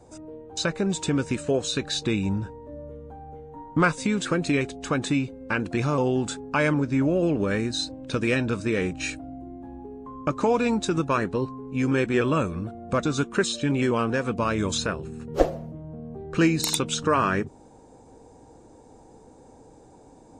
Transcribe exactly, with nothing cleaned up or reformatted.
Second Timothy four sixteen. Matthew twenty-eight twenty, and behold, I am with you always, to the end of the age. According to the Bible, you may be alone, but as a Christian you are never by yourself. Please subscribe.